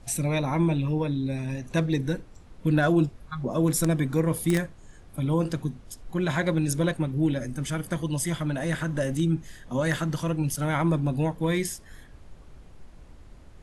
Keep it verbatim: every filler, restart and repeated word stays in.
الثانويه العامه اللي هو ال- التابلت ده. كنا اول واول سنه بتجرب فيها، فاللي هو انت كنت كل حاجه بالنسبه لك مجهوله، انت مش عارف تاخد نصيحه من اي حد قديم او اي حد خرج من ثانويه عامه بمجموع كويس.